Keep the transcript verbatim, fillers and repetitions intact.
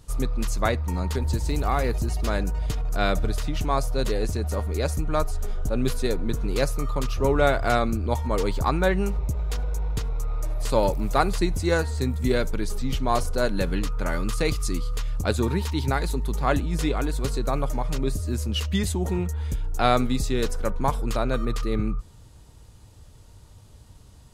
mit dem zweiten. Dann könnt ihr sehen, ah, jetzt ist mein äh, Prestige Master, der ist jetzt auf dem ersten Platz. Dann müsst ihr mit dem ersten Controller ähm, nochmal euch anmelden. So, und dann seht ihr, sind wir Prestige Master Level dreiundsechzig. Also richtig nice und total easy. Alles, was ihr dann noch machen müsst, ist ein Spiel suchen, ähm, wie ich es hier jetzt gerade mache, und dann halt mit dem